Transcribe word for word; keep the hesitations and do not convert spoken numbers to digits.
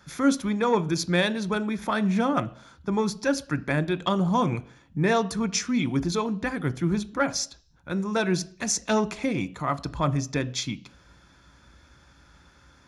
First we know of this man is when we find Jean, the most desperate bandit, unhung, nailed to a tree with his own dagger through his breast, and the letters S L K carved upon his dead cheek.